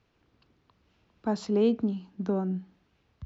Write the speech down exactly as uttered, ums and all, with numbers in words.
последний дон